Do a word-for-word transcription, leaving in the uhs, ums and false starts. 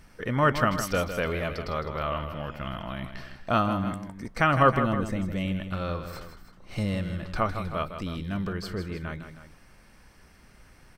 And more Trump stuff that we have to talk about, unfortunately. Um, kind of harping on the same vein of him talking about the numbers for the inauguration.